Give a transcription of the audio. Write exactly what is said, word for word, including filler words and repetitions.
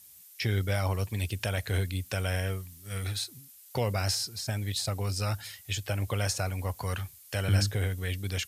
csőbe, ahol ott mindenki teleköhögít, tele kolbász szendvics szagozza, és utána, amikor leszállunk, akkor tele lesz köhögve és büdös